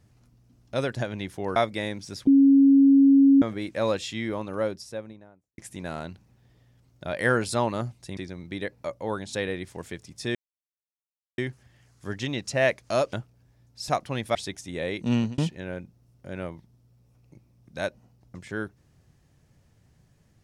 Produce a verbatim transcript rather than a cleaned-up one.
Other seventy-four five games this week. Beat L S U on the road seventy-nine sixty-nine. Uh, Arizona team season beat Oregon State eighty-four fifty-two. Virginia Tech up top twenty-five sixty-eight. Mm-hmm. In a in a that I'm sure